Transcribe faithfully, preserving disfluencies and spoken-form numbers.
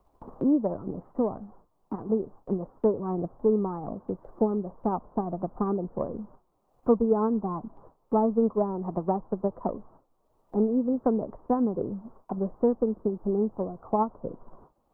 either on the shore, at least in the straight line of three miles which formed the south side of the promontory, for beyond that, rising ground had the rest of the coast, and even from the extremity of the Serpentine Peninsula claw cape,